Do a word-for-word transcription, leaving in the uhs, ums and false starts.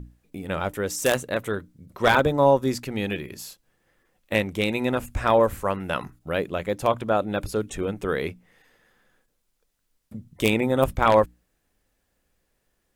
you know, after assess, after grabbing all of these communities and gaining enough power from them, right? Like I talked about in episode two and three, gaining enough power